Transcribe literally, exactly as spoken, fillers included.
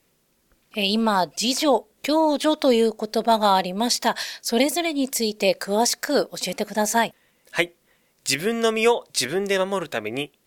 今、自助、共助という言葉がありました。それぞれについて詳しく教えてください。はい。自分の身を自分で守るために